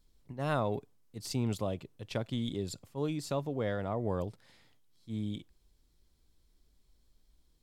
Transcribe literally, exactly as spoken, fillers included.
now it seems like Chucky is fully self-aware in our world. He